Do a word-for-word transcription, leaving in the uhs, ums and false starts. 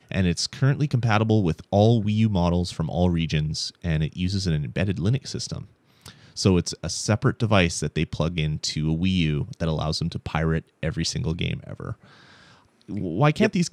and it's currently compatible with all Wii U models from all regions, and it uses an embedded Linux system. So it's a separate device that they plug into a Wii U that allows them to pirate every single game ever. Why can't yep. these